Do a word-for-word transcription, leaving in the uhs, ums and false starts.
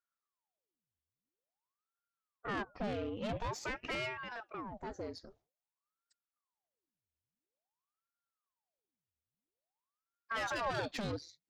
Ok, entonces, ¿por qué me preguntas eso? Muchos muchos.